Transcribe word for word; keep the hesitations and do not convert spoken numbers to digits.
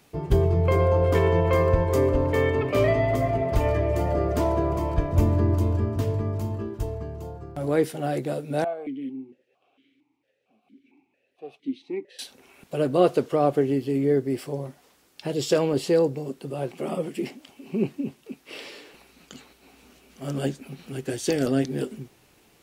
My wife and I got married in fifty-six, but I bought the property the year before. Had to sell my sailboat to buy the property. I like, like I say, I like Milton.